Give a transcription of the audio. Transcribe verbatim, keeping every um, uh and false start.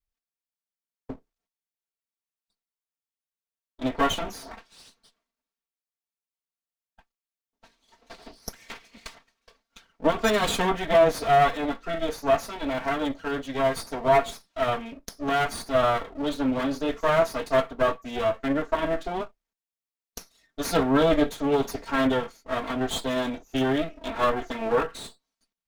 Any questions? One thing I showed you guys uh, in a previous lesson, and I highly encourage you guys to watch um, last uh, Wisdom Wednesday class, I talked about the uh, finger finder tool. This is a really good tool to kind of um, understand theory and how everything works.